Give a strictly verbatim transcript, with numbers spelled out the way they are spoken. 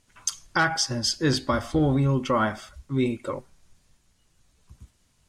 Access is by four-wheel drive vehicle.